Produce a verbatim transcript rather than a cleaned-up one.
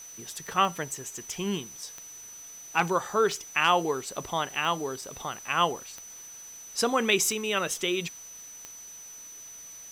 to conferences, to teams. I've rehearsed hours upon hours upon hours. Someone may see me on a stage